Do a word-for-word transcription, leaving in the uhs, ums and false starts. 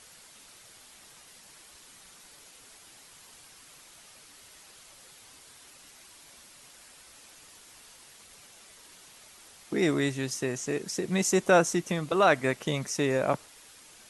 Oui, oui, je sais. C'est, c'est- mais c'est un- c'est une blague, King. C'est,